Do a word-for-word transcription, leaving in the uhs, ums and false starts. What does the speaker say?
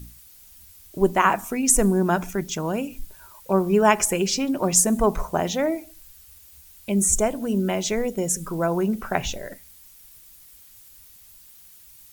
Would that free some room up for joy or relaxation or simple pleasure? Instead, we measure this growing pressure.